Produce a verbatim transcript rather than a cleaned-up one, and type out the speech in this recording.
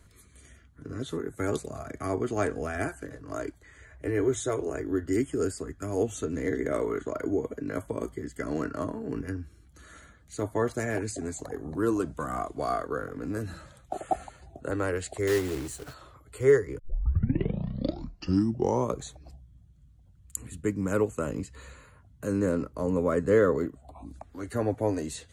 And that's what it felt like. I was like laughing, like, and it was so like ridiculous. Like the whole scenario was like, what in the fuck is going on? And so first they had us in this like really bright white room, and then they made us carry these, uh, carry two blocks, these big metal things. And then on the way there, we we come upon these